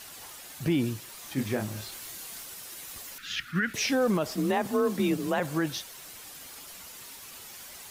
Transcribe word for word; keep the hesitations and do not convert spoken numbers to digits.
be too generous. Scripture must never be leveraged